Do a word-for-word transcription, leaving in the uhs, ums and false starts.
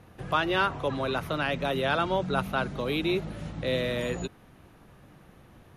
España, como en la zona de calle Álamo, Plaza Arcoiris. Eh...